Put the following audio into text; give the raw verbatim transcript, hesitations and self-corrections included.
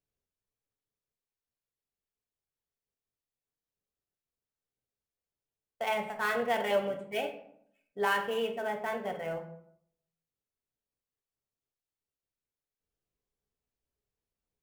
तो एहसान कर रहे हो मुझ पे, लाके ये सब एहसान कर रहे हो।